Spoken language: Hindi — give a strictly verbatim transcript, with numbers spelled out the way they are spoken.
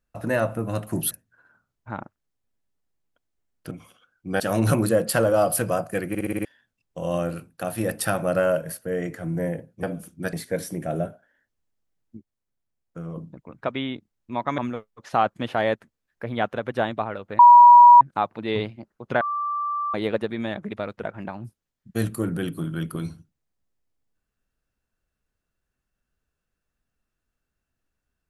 अपने आप में बहुत खूबसूरत। हाँ। तो मैं चाहूंगा, मुझे अच्छा लगा आपसे बात करके। और काफी अच्छा हमारा इस पे एक हमने जब निष्कर्ष निकाला। तो बिल्कुल, कभी मौका में हम लोग साथ में शायद कहीं यात्रा पे जाएं पहाड़ों पे। आप मुझे उत्तराखंड आइएगा जब भी मैं अगली बार उत्तराखंड आऊँ। बिल्कुल बिल्कुल बिल्कुल।